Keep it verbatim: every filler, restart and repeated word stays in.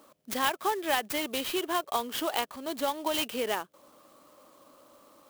ঝাড়খণ্ড রাজ্যের বেশিরভাগ অংশ এখনো জঙ্গলে ঘেরা।